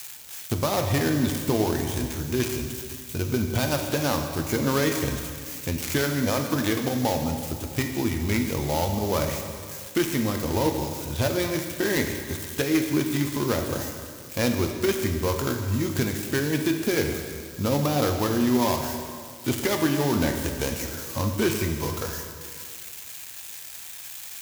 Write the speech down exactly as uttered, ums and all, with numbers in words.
It's about hearing the stories and traditions that have been passed down for generations and sharing unforgettable moments with the people you meet along the way. Fishing like a local is having an experience that stays with you forever. And with Fishing Booker, you can experience it too, no matter where you are. Discover your next adventure on Fishing Booker.